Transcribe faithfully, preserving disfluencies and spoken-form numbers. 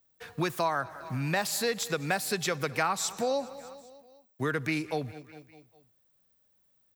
with our message, the message of the gospel. We're to be obedient.